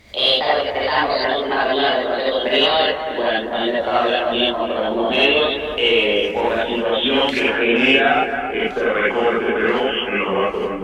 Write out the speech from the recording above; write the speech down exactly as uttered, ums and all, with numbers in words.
Eh, claro que empezamos en algunas reuniones del Consejo Superior, bueno, también se habla también con algunos medios, eh, por la situación que genera este recorte feroz en los datos.